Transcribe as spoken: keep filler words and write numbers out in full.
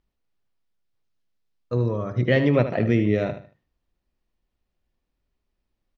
Ừ, thiệt ra nhưng mà tại vì ờ,